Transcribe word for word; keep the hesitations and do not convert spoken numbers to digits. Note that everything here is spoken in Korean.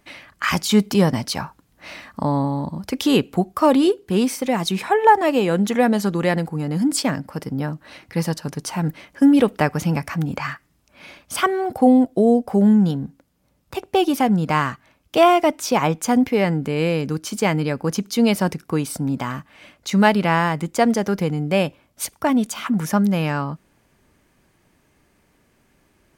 아주 뛰어나죠. 어, 특히 보컬이 베이스를 아주 현란하게 연주를 하면서 노래하는 공연은 흔치 않거든요. 그래서 저도 참 흥미롭다고 생각합니다. 삼공오공님, 택배기사입니다. 깨알같이 알찬 표현들 놓치지 않으려고 집중해서 듣고 있습니다. 주말이라 늦잠 자도 되는데 습관이 참 무섭네요.